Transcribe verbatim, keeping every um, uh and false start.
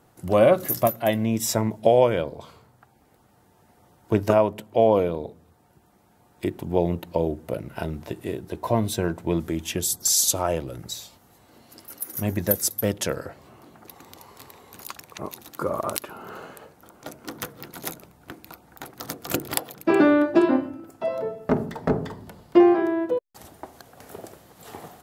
work, but I need some oil. Without oil, it won't open, and the, the concert will be just silence. Maybe that's better. Oh, God.